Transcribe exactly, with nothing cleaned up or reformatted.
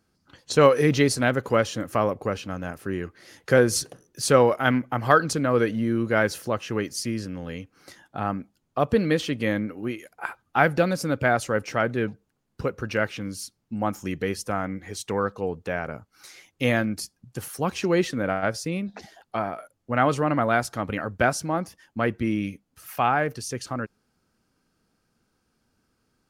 So, hey, Jason, I have a question, a follow-up question on that for you. Because so I'm I'm heartened to know that you guys fluctuate seasonally. Um, up in Michigan, we I've done this in the past where I've tried to put projections monthly based on historical data. And the fluctuation that I've seen, uh, when I was running my last company, our best month might be five to six hundred